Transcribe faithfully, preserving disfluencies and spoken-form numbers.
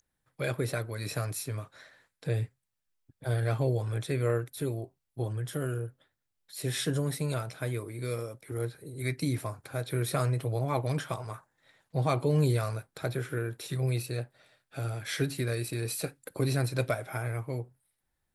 我也会下国际象棋嘛。对，嗯，然后我们这边儿就我们这儿，其实市中心啊，它有一个，比如说一个地方，它就是像那种文化广场嘛，文化宫一样的，它就是提供一些呃实体的一些象国际象棋的摆盘，然后